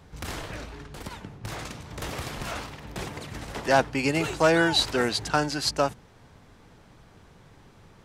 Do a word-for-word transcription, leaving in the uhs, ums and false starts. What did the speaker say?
Yeah, beginning players, there's tons of stuff